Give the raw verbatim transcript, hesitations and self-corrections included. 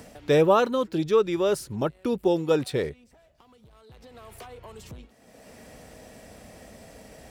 તહેવારનો ત્રીજો દિવસ મટ્ટૂ પોંગલ છે.